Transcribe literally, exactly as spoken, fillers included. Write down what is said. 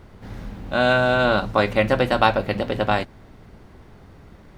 เออปล่อยแขนสบายๆปล่อยแขนสบาย